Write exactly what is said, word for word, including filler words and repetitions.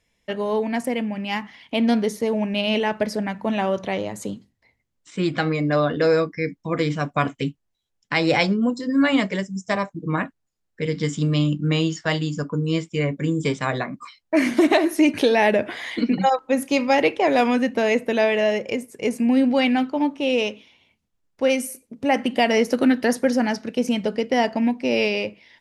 algo, una ceremonia en donde se une la persona con la otra y así. Sí, también lo, lo veo que por esa parte. Hay, hay muchos, me imagino que les gustará firmar, pero yo sí me, me visualizo con mi vestido de princesa blanco. Sí, claro. No, pues qué padre que hablamos de todo esto, la verdad. Es, es muy bueno como que, pues, platicar de esto con otras personas porque siento que te da como que